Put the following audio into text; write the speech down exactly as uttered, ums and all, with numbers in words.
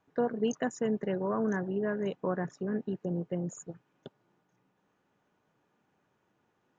Rita se entregó a una vida de oración y penitencia.